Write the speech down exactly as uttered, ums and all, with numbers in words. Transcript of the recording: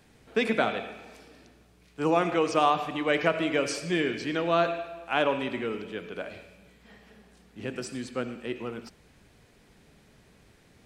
Think about it. The alarm goes off and you wake up and you go, snooze. You know what? I don't need to go to the gym today. You hit the snooze button eight minutes.